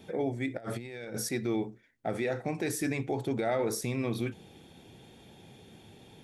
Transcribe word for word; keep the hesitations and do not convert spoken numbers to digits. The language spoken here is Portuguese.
ouvi, havia sido, havia acontecido em Portugal, assim, nos últimos